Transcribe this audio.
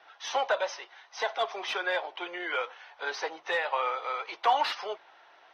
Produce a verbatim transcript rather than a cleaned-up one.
sont tabassés. Certains fonctionnaires en tenue euh, sanitaire euh, étanche font